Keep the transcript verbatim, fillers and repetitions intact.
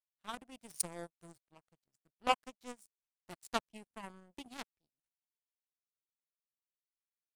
How do we dissolve those blockages? The blockages that stop you from being happy.